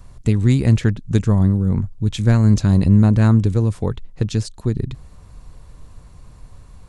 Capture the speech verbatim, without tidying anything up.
They re-entered the drawing room, which Valentine and Madame de Villefort had just quitted.